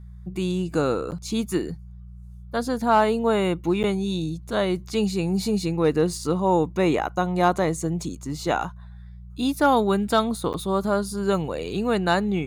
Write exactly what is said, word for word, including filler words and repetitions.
第一个妻子，但是他因为不愿意在进行性行为的时候被亚当压在身体之下，依照文章所说，他是认为因为男女